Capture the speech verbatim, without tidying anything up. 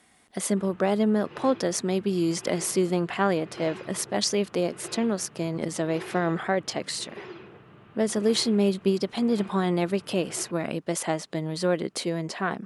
A simple bread and milk poultice may be used as soothing palliative, especially if the external skin is of a firm, hard texture. Resolution may be dependent upon in every case where A B I S has been resorted to in time.